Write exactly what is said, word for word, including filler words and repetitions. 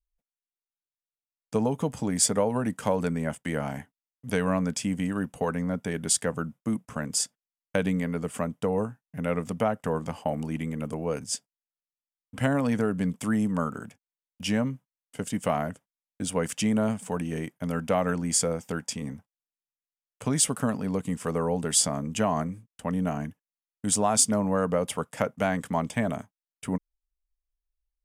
The local police had already called in the F B I. They were on the T V reporting that they had discovered boot prints heading into the front door and out of the back door of the home leading into the woods. Apparently, there had been three murdered. Jim, fifty-five, his wife Gina, forty-eight, and their daughter Lisa, thirteen. Police were currently looking for their older son, John, twenty-nine, whose last known whereabouts were Cut Bank, Montana, to